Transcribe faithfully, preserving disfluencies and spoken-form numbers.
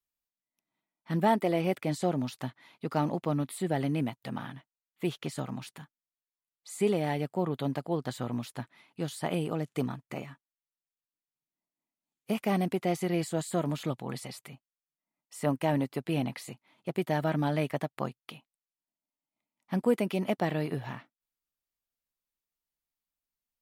Hän vääntelee hetken sormusta, joka on uponnut syvälle nimettömään, vihkisormusta. Sileää ja korutonta kultasormusta, jossa ei ole timantteja. Ehkä hänen pitäisi riisua sormus lopullisesti. Se on käynyt jo pieneksi ja pitää varmaan leikata poikki. Hän kuitenkin epäröi yhä.